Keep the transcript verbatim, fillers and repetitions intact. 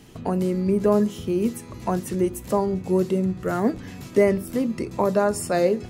on a medium heat until it turns golden brown. Then flip the other side